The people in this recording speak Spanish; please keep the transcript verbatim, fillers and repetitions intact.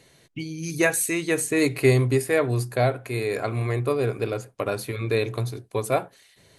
Y ya sé, ya sé, que empiece a buscar que al momento de, de la separación de él con su esposa,